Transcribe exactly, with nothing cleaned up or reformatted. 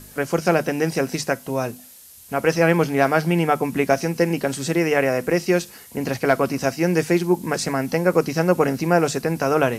refuerza la tendencia alcista actual. No apreciaremos ni la más mínima complicación técnica en su serie diaria de precios, mientras que la cotización de Facebook se mantenga cotizando por encima de los setenta dólares.